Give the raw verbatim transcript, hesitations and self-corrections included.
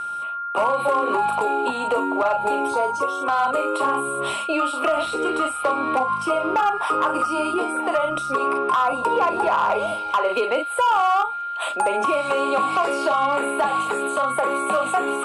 Powolutku i dokładnie, przecież mamy czas. Już wreszcie czystą pupcię mam. A gdzie jest ręcznik? Ajajaj. Ale wiemy co? Będziemy nią potrząsać, wstrząsać, wstrząsać.